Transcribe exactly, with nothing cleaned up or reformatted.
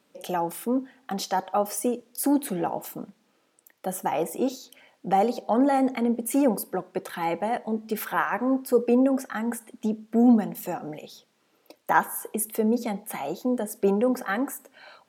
weglaufen, anstatt auf sie zuzulaufen. Das weiß ich, weil ich online einen Beziehungsblog betreibe und die Fragen zur Bindungsangst, die boomen förmlich. Das ist für mich ein Zeichen, dass Bindungsangst